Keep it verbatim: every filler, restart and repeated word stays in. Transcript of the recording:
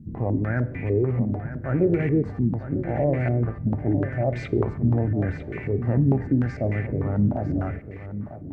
called Lamp Blue and Lamp. Undergraduate students from all around, from the top schools, from wilderness schools, attend with the summer to learn as an